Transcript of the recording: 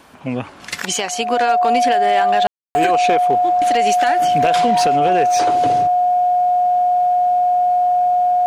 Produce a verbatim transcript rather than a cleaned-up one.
Da. Vi se asigură condițiile de angajare? Eu, șeful. Rezistați? Dar cum să nu vedeți?